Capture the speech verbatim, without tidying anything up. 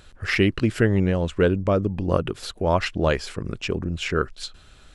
her shapely fingernails reddened by the blood of squashed lice from the children's shirts.